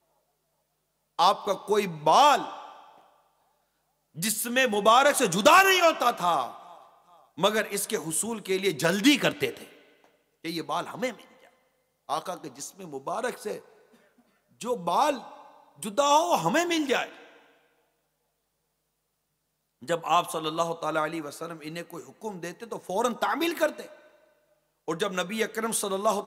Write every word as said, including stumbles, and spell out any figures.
आपका कोई बाल जिसमें मुबारक से जुदा नहीं होता था, मगर इसके हुसूल के लिए जल्दी करते थे कि ये बाल हमें मिल जाए। आका के जिस्म मुबारक से जो बाल जुदा हो हमें मिल जाए। जब आप सल्लल्लाहु ताला अलैहि वसल्लम इन्हें कोई हुक्म देते तो फौरन तामील करते, और जब नबी अकरम सल्लल्लाहु